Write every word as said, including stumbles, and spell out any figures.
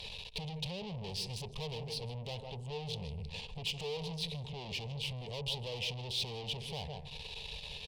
To determine this is the province of inductive reasoning, which draws its conclusions from the observation of a series of facts.